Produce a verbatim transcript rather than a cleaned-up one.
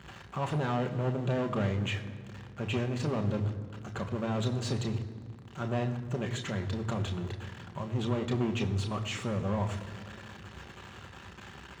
Half an hour at Normandale Grange, a journey to London, a couple of hours in the city, and then the next train to the continent, on his way to regions much further off.